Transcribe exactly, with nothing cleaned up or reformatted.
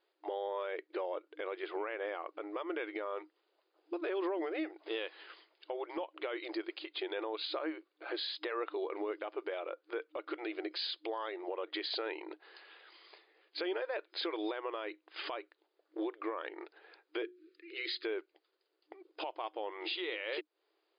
my God. And I just ran out. And Mum and Dad are going, what the hell's wrong with him? Yeah. I would not go into the kitchen, and I was so hysterical and worked up about it that I couldn't even explain what I'd just seen. So you know that sort of laminate fake wood grain that used to pop up on... Yeah.